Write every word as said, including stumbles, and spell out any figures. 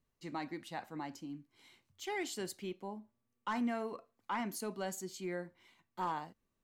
to my group chat for my team. Cherish those people. I know I am so blessed this year. Uh,